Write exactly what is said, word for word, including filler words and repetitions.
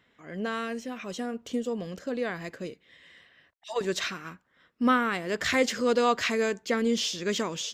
儿呢，像好像听说蒙特利尔还可以，然后我就查，妈呀，这开车都要开个将近十个小时。